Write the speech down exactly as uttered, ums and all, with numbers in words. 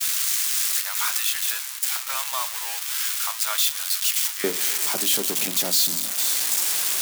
그냥 받으실 때는 간절한 마음으로 감사하시면서 기쁘게 받으셔도 괜찮습니다.